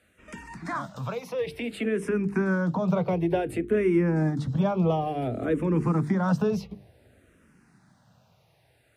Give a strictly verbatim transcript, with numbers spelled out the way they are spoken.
Da. Vrei să știi cine sunt contracandidații tăi, Ciprian, la iPhone-ul fără fir astăzi?